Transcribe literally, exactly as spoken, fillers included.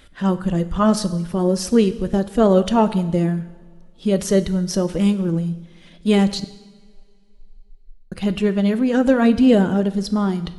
How could I possibly fall asleep with that fellow talking there? He had said to himself angrily, yet had driven every other idea out of his mind.